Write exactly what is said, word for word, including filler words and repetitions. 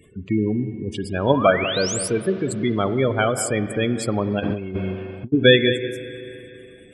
Doom, which is now owned by Bethesda, so I think this would be my wheelhouse. Same thing, someone let me New Vegas